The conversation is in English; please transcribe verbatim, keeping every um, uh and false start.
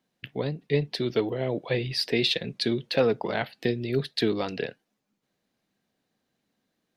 Went into the railway station to telegraph the news to London.